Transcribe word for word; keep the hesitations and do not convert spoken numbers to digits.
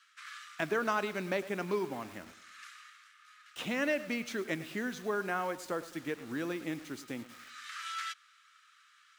and they're not even making a move on him. Can it be true? And here's where now it starts to get really interesting.